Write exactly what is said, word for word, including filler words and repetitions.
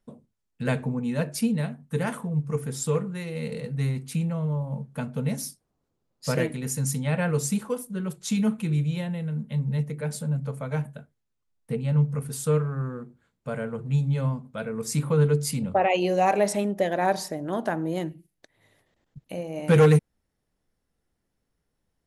la comunidad china trajo un profesor de, de chino cantonés para que Sí. les enseñara a los hijos de los chinos que vivían en, en este caso en Antofagasta. Tenían un profesor para los niños, para los hijos de los chinos, Para ayudarles a integrarse, ¿no? También. pero Eh, les